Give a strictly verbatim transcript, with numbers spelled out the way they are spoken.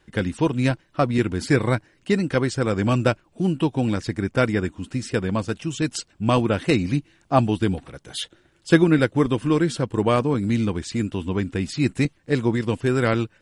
California, Javier Becerra, quien encabeza la demanda junto con la secretaria de Justicia de Massachusetts, Maura Haley, ambos demócratas. Según el Acuerdo Flores, aprobado en mil novecientos noventa y siete, el gobierno federal